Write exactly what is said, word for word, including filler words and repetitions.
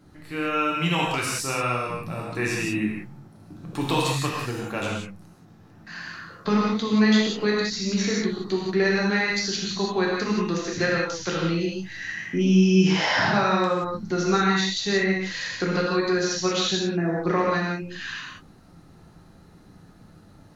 минал през а, тези, по този път, да го кажем? Първото нещо, което си мислех, докато гледаме, всъщност колко е трудно да се гледат страни и а, да знаеш, че труда, който е свършен, е огромен.